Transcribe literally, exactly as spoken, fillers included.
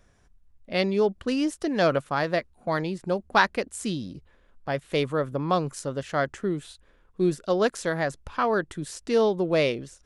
And you'll please to notify that Corny's no quack at sea, by favor of the monks of the Chartreuse, whose elixir has power to still the waves,